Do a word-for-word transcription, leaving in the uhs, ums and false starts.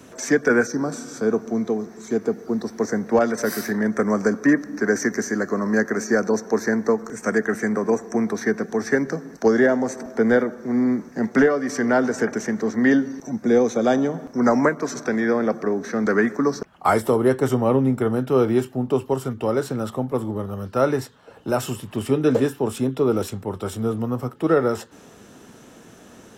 Siete décimas, cero punto siete puntos porcentuales al crecimiento anual del P I B. Quiere decir que si la economía crecía dos por ciento, estaría creciendo dos punto siete por ciento. Podríamos tener un empleo adicional de setecientos mil empleos al año, un aumento sostenido en la producción de vehículos. A esto habría que sumar un incremento de diez puntos porcentuales en las compras gubernamentales, la sustitución del diez por ciento de las importaciones manufactureras